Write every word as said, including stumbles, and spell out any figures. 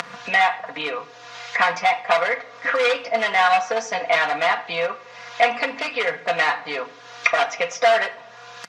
Map view. Content covered. Create an analysis and add a map view, and configure the map view. Let's get started.